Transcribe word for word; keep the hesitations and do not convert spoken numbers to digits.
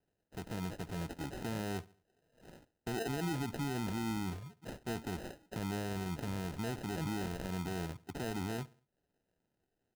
performance of the next week. So, and when does the P M Z focus come in and come in? Most of it here, and the it's already here?